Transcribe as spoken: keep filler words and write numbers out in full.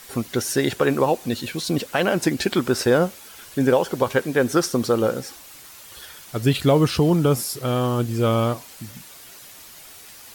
Und das sehe ich bei denen überhaupt nicht. Ich wusste nicht einen einzigen Titel bisher, den sie rausgebracht hätten, der ein System-Seller ist. Also ich glaube schon, dass äh, dieser